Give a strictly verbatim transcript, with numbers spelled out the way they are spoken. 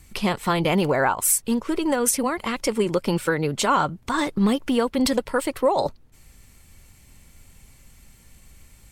can't find anywhere else, including those who aren't actively looking for a new job, but might be open to the perfect role.